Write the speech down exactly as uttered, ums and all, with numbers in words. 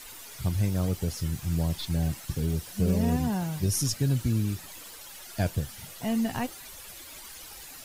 come hang out with us and, and watch Nat play with Phil. Yeah. This is going to be epic. And I